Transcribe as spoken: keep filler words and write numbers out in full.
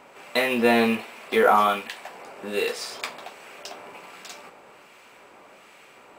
and then you're on this.